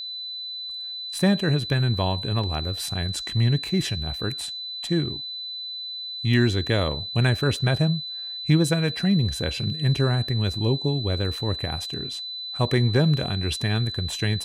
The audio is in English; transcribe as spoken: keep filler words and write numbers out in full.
Santer has been involved in a lot of science communication efforts, too. Years ago, when I first met him, he was at a training session interacting with local weather forecasters, helping them to understand the constraints